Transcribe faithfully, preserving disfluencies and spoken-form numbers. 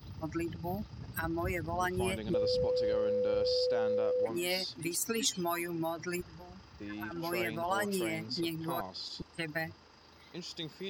modlitbu a moje volanie je vyslíš moju modlitbu a moje volanie nech dôjde tebe.